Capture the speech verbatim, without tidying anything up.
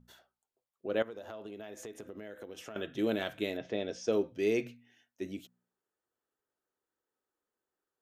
whatever the hell the United States of America was trying to do in Afghanistan is so big that you